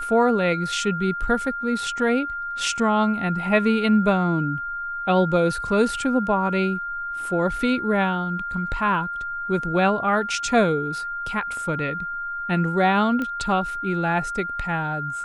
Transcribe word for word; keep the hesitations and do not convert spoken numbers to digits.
Forelegs should be perfectly straight, strong, and heavy in bone. Elbows close to the body, forefeet round, compact, with well-arched toes, cat-footed, and round, tough, elastic pads.